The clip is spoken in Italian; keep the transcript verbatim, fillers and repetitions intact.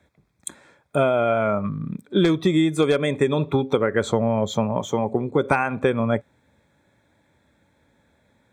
Uh, le utilizzo ovviamente non tutte perché sono, sono, sono comunque tante, non è